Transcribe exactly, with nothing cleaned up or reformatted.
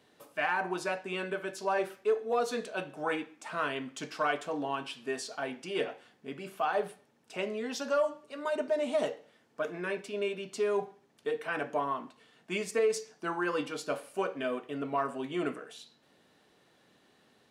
fad was at the end of its life, it wasn't a great time to try to launch this idea. Maybe five, ten years ago, it might have been a hit. But in nineteen eighty-two, it kind of bombed. These days, they're really just a footnote in the Marvel Universe.